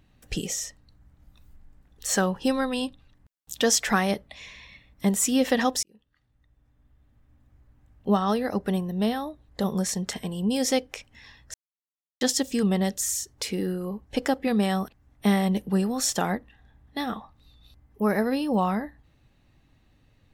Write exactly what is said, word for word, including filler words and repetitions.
Peace. So humor me, just try it, and see if it helps you. While you're opening the mail, don't listen to any music. Just a few minutes to pick up your mail, and we will start now. Wherever you are,